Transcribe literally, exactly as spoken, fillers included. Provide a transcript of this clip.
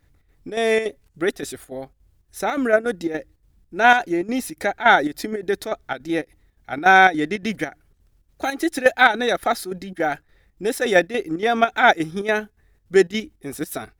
ne Britishfoɔ. Saa mmerɛ no deɛ na yɛnni sika a yɛtumi de tɔ adeɛ anaa yɛde di dwa. Kwan titire a na yɛfa so di dwa ne sɛ yɛde nneɛma a ehia bedi nsesa.